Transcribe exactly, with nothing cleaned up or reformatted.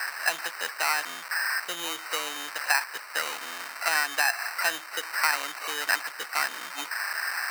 emphasis on the new thing, the fastest thing, and that tends to tie into an emphasis on youth